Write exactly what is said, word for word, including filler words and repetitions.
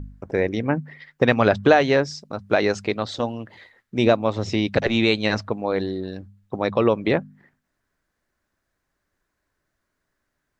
norte de Lima. Tenemos las playas, las playas que no son, digamos así, caribeñas como el, como de Colombia.